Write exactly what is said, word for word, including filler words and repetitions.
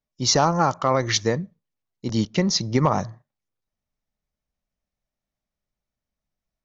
Yesɛa aɛeqqar agejdan i d-yekkan seg yimɣan.